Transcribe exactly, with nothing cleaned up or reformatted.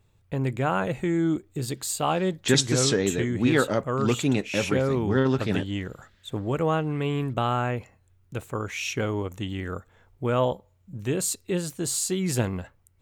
And the guy who is excited just to, to go say to that we are up looking at everything. We're looking at the year. So what do I mean by the first show of the year? Well, this is the season